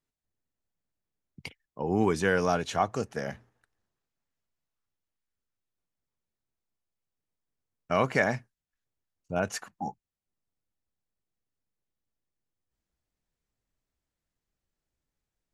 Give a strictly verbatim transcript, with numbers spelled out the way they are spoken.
Oh, is there a lot of chocolate there? Okay, that's cool.